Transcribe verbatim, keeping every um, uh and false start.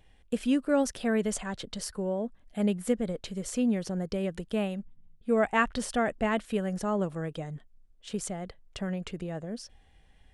If you girls carry this hatchet to school and exhibit it to the seniors on the day of the game, you are apt to start bad feelings all over again," she said, turning to the others.